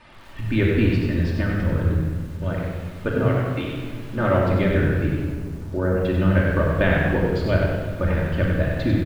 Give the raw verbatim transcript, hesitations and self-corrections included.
Be a beast in his counsel and life, but not a thief, not altogether a thief, or else did not have brought back what was left, but have kept that too.